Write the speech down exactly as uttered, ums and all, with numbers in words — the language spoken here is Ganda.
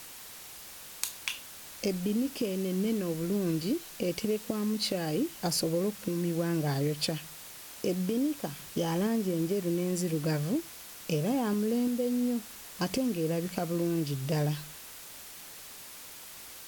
Ebbinika eno ennene obulungi eterekwamu caayi asobole okukuumibwa ng'ayokya. Ebbinika ya langi enjeru n'enzirugavu era ya mulembe nnyo ate ng'erabika bulungi ddala.